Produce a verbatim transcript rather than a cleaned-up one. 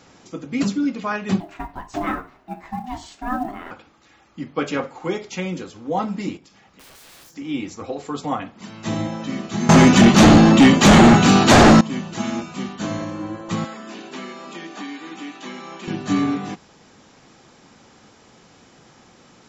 But the beat's really divided into triplets now. You could just strum that. You, but you have quick changes. One beat. The E's, the whole first line.